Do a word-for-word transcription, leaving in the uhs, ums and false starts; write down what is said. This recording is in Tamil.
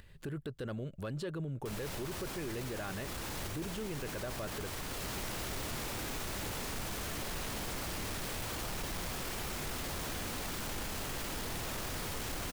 திருட்டுத்தனமும் வஞ்சகமும் கொண்ட பொறுப்பற்ற இளைஞரான பிர்ஜு என்ற கதாபாத்திரம்